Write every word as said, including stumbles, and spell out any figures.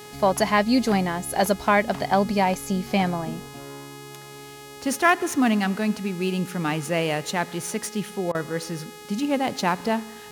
grateful to have you join us as a part of the L B I C family. To start this morning, I'm going to be reading from Isaiah chapter sixty-four, verses, did you hear that chapter?